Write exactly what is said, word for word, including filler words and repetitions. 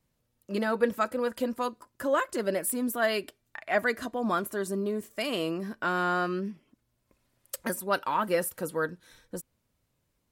you know, been fucking with Kinfolk Collective, and it seems like every couple months there's a new thing. Um, it's what, August, because we're,